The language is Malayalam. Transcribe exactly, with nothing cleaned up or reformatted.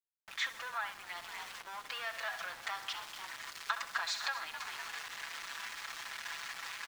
ക്ഷുബ്ധമായതിനാൽ ബോട്ട് യാത്ര റദ്ദാക്കി. അത് കഷ്ടമായി.